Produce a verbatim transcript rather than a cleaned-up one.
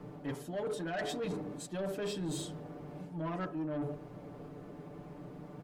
it floats, it actually still fishes moderate, you know,